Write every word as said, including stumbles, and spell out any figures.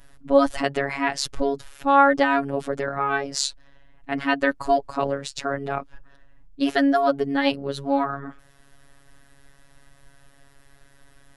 Both had their hats pulled far down over their eyes, and had their coat collars turned up, even though the night was warm.